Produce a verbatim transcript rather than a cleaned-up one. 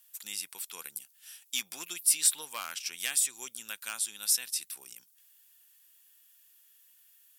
в книзі повторення. І будуть ці слова, що я сьогодні наказую на серці твоїм.